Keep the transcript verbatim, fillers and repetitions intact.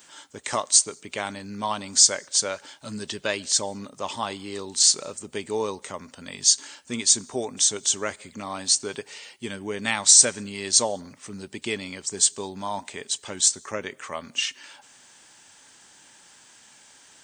the cuts that began in the mining sector and the debate on the high yields of the big oil companies. I think it's important to, to recognise that, you know, we're now seven years on from the beginning of this bull market post the credit crunch.